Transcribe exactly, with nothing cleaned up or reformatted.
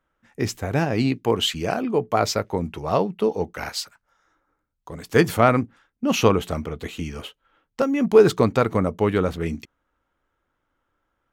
Estará ahí por si algo pasa con tu auto o casa. Con State Farm no solo están protegidos, también puedes contar con apoyo a las veinticuatro